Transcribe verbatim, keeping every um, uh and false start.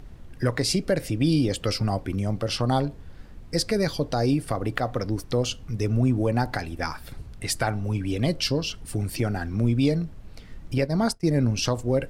Lo que sí percibí, y esto es una opinión personal, es que D J I fabrica productos de muy buena calidad. Están muy bien hechos, funcionan muy bien y además tienen un software